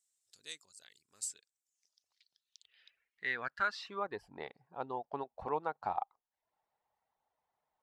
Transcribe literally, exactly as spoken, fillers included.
ことでございます。えー、私はですね、あの、このコロナ禍